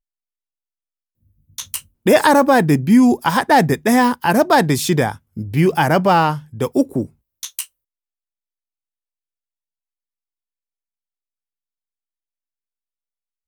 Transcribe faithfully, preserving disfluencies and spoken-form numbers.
Ɗaya a raba da biyu a haɗa da ɗaya a raba da shida, biyu a raba da uku.